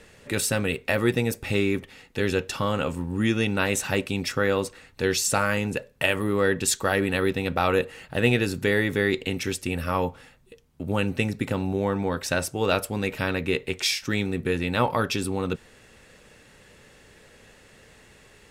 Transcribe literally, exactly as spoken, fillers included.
Yosemite, everything is paved. There's a ton of really nice hiking trails. There's signs everywhere describing everything about it. I think it is very, very interesting how when things become more and more accessible, that's when they kind of get extremely busy. Now Arches is one of the